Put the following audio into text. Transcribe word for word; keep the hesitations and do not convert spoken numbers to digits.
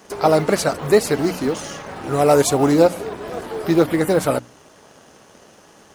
a la empresa de servicios, no a la de seguridad. Pido explicaciones a la